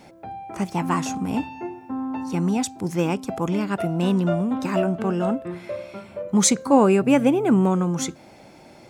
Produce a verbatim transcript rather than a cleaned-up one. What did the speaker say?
Θα διαβάσουμε για μια σπουδαία και πολύ αγαπημένη μου και άλλων πολλών μουσικό, η οποία δεν είναι μόνο μουσικό.